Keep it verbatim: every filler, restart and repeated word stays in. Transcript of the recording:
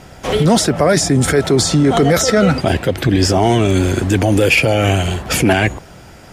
Non, c'est pareil, c'est une fête aussi commerciale. Ouais, comme tous les ans, euh, des bons d'achat Fnac.